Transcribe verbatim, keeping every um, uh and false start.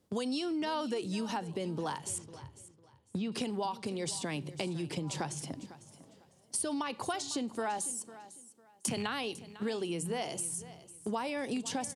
When you know that you have been blessed, you can walk in your strength and you can trust him. So my question for us tonight really is this: why aren't you trusting